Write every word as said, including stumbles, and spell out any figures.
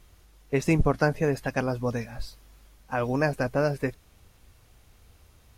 Es de importancia destacar las bodegas, algunas datadas de